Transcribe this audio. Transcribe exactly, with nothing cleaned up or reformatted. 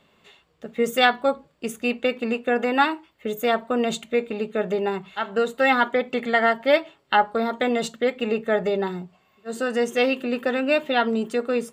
तो फिर से आपको स्किप पे क्लिक कर देना है, फिर से आपको नेक्स्ट पे क्लिक कर देना है। अब दोस्तों यहाँ पे टिक लगा के आपको यहाँ पे नेक्स्ट पे क्लिक कर देना है। दोस्तों जैसे ही क्लिक करेंगे फिर आप नीचे को